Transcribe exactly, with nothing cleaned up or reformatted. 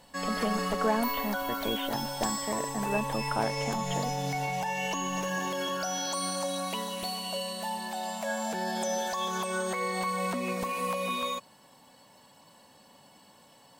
contains the ground transportation center and rental car counters.